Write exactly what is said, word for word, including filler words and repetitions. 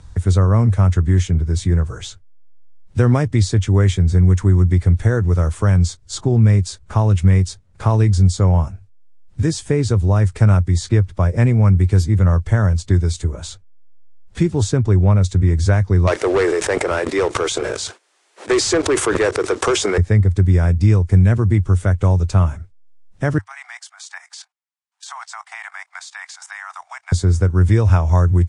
Life is our own contribution to this universe. There might be situations in which we would be compared with our friends, schoolmates, college mates, colleagues and so on. This phase of life cannot be skipped by anyone because even our parents do this to us. People simply want us to be exactly like the way they think an ideal person is. They simply forget that the person they think of to be ideal can never be perfect all the time. Everybody makes mistakes. So it's okay to make mistakes, as they are the witnesses that reveal how hard we